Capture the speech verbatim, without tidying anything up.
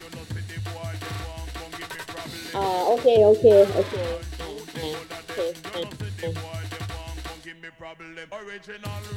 อ่าโอเคโอเคโอเคโอเค